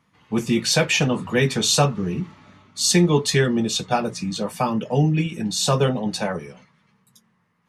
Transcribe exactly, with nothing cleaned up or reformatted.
With the exception of Greater Sudbury, single-tier municipalities are found only in southern Ontario.